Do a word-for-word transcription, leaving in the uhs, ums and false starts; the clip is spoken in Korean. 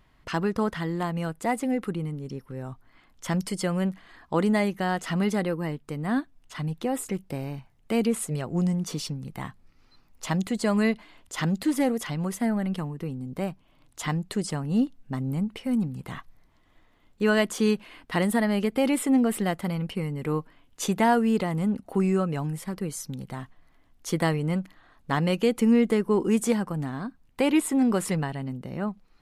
밥을 더 달라며 짜증을 부리는 일이고요. 잠투정은 어린아이가 잠을 자려고 할 때나 잠이 깨었을 때 떼를 쓰며 우는 짓입니다. 잠투정을 잠투세로 잘못 사용하는 경우도 있는데 잠투정이 맞는 표현입니다. 이와 같이 다른 사람에게 떼를 쓰는 것을 나타내는 표현으로 지다위라는 고유어 명사도 있습니다. 지다위는 남에게 등을 대고 의지하거나 떼를 쓰는 것을 말하는데요.